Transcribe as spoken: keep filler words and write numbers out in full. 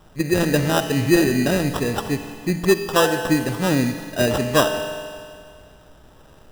began to happen here in Manchester, he took Carter to the home as a bus.